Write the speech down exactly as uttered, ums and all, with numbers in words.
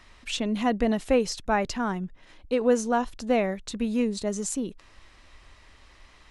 had been effaced by time. It was left there to be used as a seat.